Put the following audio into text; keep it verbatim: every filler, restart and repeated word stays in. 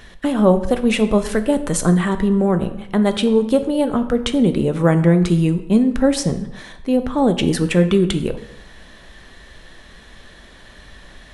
I hope that we shall both forget this unhappy morning, and that you will give me an opportunity of rendering to you in person the apologies which are due to you.